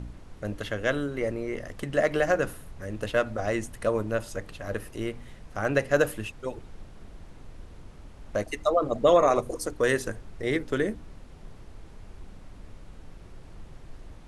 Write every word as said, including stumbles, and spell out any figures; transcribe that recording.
فانت شغال يعني اكيد لاجل هدف، يعني انت شاب عايز تكون نفسك مش عارف ايه، فعندك هدف للشغل. فاكيد طبعا هتدور على فرصه كويسه. ايه بتقول ايه؟